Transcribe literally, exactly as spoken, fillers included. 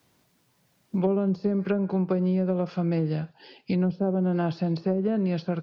Volen sempre en companyia de la femella, i no saben anar sense ella ni a cercar.